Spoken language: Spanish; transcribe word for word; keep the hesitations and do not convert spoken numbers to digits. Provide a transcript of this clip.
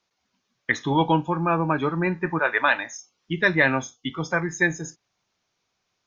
Estuvo conformado mayormente por alemanes, italianos y costarricenses.